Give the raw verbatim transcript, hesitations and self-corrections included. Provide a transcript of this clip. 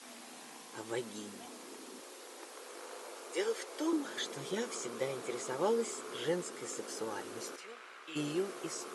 о вагине. Дело в том, что я всегда интересовалась женской сексуальностью и ее историей.